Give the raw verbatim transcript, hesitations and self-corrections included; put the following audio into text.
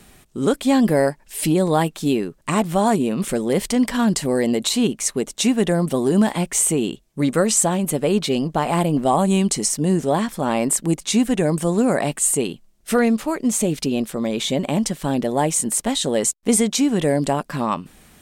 Look younger, feel like you. Add volume for lift and contour in the cheeks with Juvederm Voluma X C. Reverse signs of aging by adding volume to smooth laugh lines with Juvederm Volure X C. For important safety information and to find a licensed specialist, visit Juvederm dot com.